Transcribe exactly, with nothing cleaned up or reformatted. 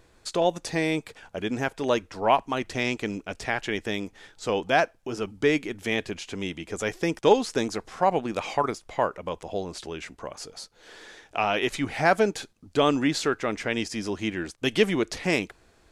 install the tank. I didn't have to like drop my tank and attach anything. So that was a big advantage to me, because I think those things are probably the hardest part about the whole installation process. Uh, if you haven't done research on Chinese diesel heaters, they give you a tank,